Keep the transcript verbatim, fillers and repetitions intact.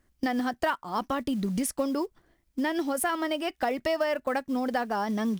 ನನ್ ಹತ್ರ ಆ ಪಾಟಿ ದುಡ್ಡಿಸ್ಕೊಂಡು ನನ್ ಹೊಸ ಮನೆಗೆ ಕಳಪೆ ವೈರ್ ಕೊಡಕ್ ನೋಡ್ದಾಗ ನಂಗ್